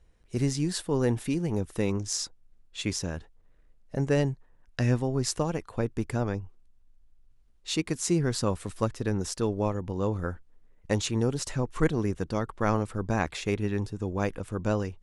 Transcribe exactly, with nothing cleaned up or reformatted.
"It is useful in feeling of things," she said, "and then I have always thought it quite becoming." She could see herself reflected in the still water below her, and she noticed how prettily the dark brown of her back shaded into the white of her belly.